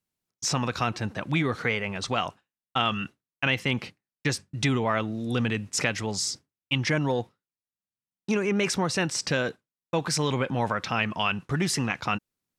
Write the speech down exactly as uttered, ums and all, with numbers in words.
some of the content that we were creating as well. Um, and I think just due to our limited schedules in general, you know, it makes more sense to focus a little bit more of our time on producing that content